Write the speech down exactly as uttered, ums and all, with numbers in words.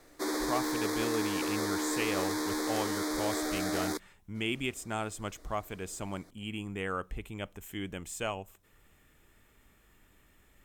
profitability in your sale with all your costs being done. Maybe it's not as much profit as someone eating there or picking up the food themselves.